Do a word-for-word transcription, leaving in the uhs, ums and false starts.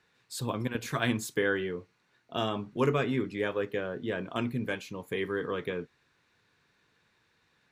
so I'm gonna try and spare you. Um, what about you? Do you have like a yeah an unconventional favorite or like a